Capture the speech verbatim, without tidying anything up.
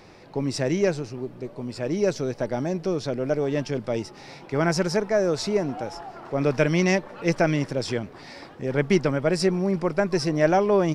comisarías o subcomisarías o destacamentos a lo largo y ancho del país, que van a ser cerca de doscientas cuando termine esta administración. Eh, repito, me parece muy importante señalarlo.